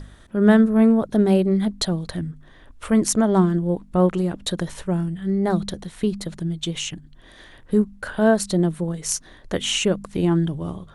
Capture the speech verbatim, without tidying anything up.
Remembering what the maiden had told him, Prince Milan walked boldly up to the throne and knelt at the feet of the magician, who cursed in a voice that shook the underworld.